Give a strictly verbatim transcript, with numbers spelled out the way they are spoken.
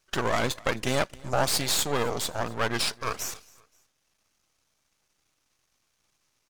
characterized by damp, mossy soils on reddish earth.